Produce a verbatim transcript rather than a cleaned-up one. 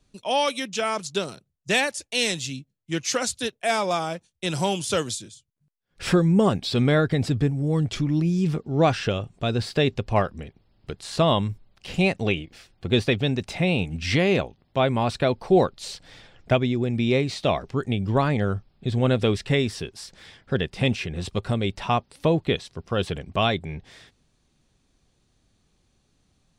all your jobs done. That's Angie, your trusted ally in home services. For months, Americans have been warned to leave Russia by the State Department, but some can't leave because they've been detained, jailed by Moscow courts. W N B A star Brittany Griner is one of those cases. Her detention has become a top focus for President Biden.